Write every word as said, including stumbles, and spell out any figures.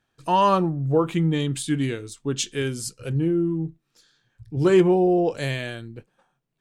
on Working Name Studios, which is a new label and